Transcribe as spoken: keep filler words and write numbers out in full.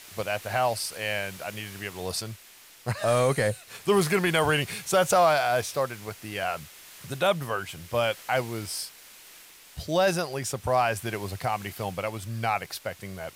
but at the house, and I needed to be able to listen. Oh, okay. There was going to be no reading. So that's how I, I started with the um, the dubbed version. But I was pleasantly surprised that it was a comedy film, but I was not expecting that